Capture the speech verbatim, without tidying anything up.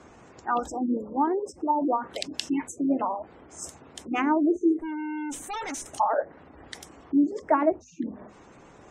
Now it's only one small block that you can't see at all. Now this is the funnest part. You just gotta choose